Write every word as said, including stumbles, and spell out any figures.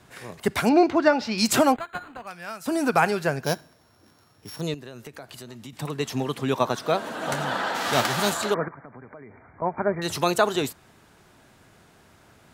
이렇게 방문 포장 시 이천 원 깎아준다고 하면 손님들 많이 오지 않을까요? 손님들한테 깎기 전에 네 턱을 내 주먹으로 돌려 깎아줄까? 어. 야, 그 화장실 찔러가지고 갖다 버려 빨리. 어? 화장실에 주방에 짜부러져 있어.